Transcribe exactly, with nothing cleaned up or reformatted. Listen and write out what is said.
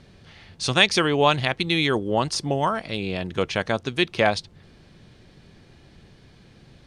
So thanks, everyone. Happy New Year once more, and go check out the vidcast.